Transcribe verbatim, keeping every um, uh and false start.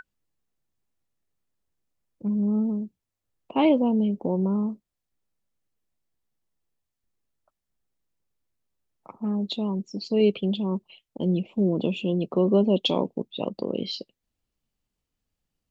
嗯，他也在美国吗？啊，这样子，所以平常，呃，你父母就是你哥哥在照顾比较多一些。